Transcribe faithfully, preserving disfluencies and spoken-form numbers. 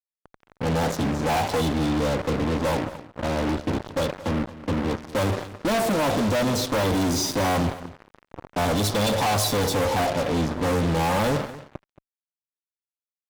And that's exactly the, uh, the result uh, you should expect from, from this. So the other thing I can demonstrate is um, uh, this bandpass filter is very narrow.